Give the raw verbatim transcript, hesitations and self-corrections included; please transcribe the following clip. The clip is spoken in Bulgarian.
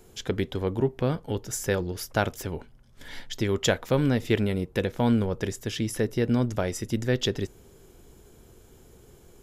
битова група от село Старцево. Ще ви очаквам на ефирния ни телефон нула три шест едно двадесет и две четири.